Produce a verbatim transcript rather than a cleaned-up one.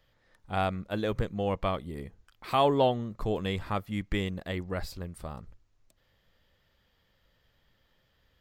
Um, a little bit more about you. How long, Courtney, have you been a wrestling fan?